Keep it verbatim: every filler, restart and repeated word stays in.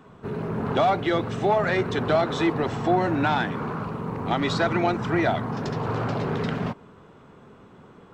Dog yoke four eight to dog zebra four nine. Army seven one three out.